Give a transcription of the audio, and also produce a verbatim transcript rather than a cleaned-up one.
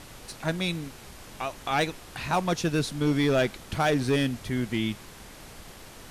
I mean, I, I how much of this movie like ties into the